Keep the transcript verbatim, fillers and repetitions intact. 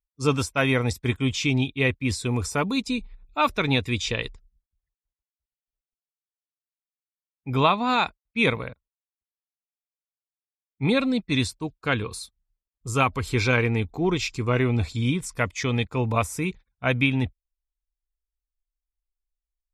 За достоверность приключений и описываемых событий автор не отвечает. Глава первая. Мерный перестук колес. Запахи жареной курочки, вареных яиц, копченой колбасы, обильно